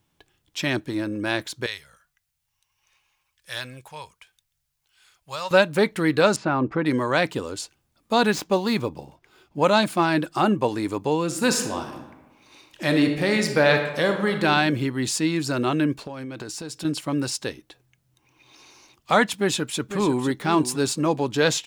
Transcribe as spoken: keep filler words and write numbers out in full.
champion Max Baer." End quote. Well, that victory does sound pretty miraculous, but it's believable. What I find unbelievable is this line: "And he pays back every dime he receives in unemployment assistance from the state." Archbishop Chaput recounts this noble gesture